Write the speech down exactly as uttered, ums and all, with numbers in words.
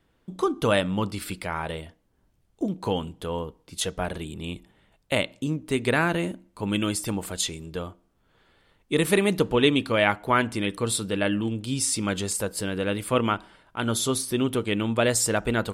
Un conto è modificare. Un conto, dice Parrini, è integrare come noi stiamo facendo. Il riferimento polemico è a quanti nel corso della lunghissima gestazione della riforma hanno sostenuto che non valesse la pena